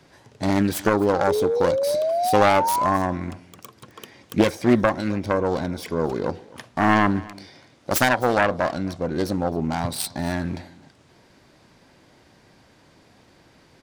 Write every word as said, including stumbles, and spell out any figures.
and the scroll wheel also clicks. So that's, um, you have three buttons in total and the scroll wheel. Um, that's not a whole lot of buttons, but it is a mobile mouse, and